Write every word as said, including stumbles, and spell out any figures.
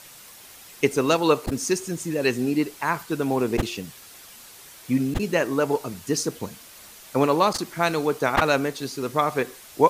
It's a level of consistency that is needed after the motivation. You need that level of discipline. And when Allah subhanahu wa ta'ala mentions to the Prophet, wa